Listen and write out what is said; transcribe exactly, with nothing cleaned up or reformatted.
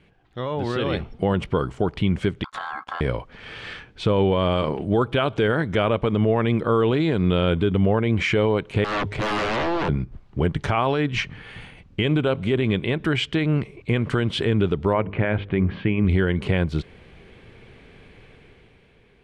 Oh, really? City, Orangeburg, fourteen fifty. So uh, worked out there, got up in the morning early and uh, did the morning show at K O K and went to college. Ended up getting an interesting entrance into the broadcasting scene here in Kansas.